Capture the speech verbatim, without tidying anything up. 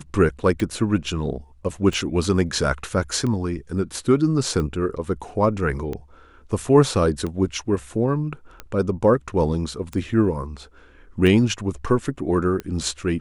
brick like its original, of which it was an exact facsimile, and it stood in the center of a quadrangle, the four sides of which were formed by the bark dwellings of the Hurons, ranged with perfect order in straight